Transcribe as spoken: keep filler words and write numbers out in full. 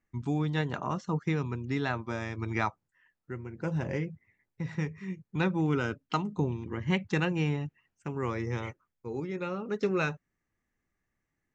vui nho nhỏ sau khi mà mình đi làm về mình gặp, rồi mình có thể nói vui là tắm cùng rồi hát cho nó nghe, xong rồi, ờ, ngủ với nó. Nói chung là